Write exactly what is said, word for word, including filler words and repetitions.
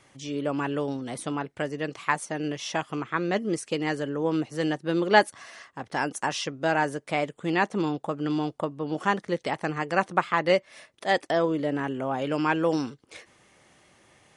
ጅሎም ኣለዉ ናይ ሶማሊ ፕረዚደንት ሓሰን ሼክ መሐመድ ምስኬንያ ዘለዎም ምሕዝነት ብምግላጽ ኣብቲ ኣንጻር ሽበራ ዝካየድ ኩናት መንኮብ ንመንኮብ ብምዃን ክልቲኣተን ሃገራት ብሓደ ጠጠው ኢለን ኣለዋ ኢሎም ኣለዉ